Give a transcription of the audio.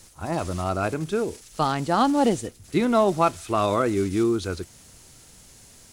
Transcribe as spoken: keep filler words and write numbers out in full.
I have an odd item, too. Fine, John. What is it? Do you know what flour you use as a...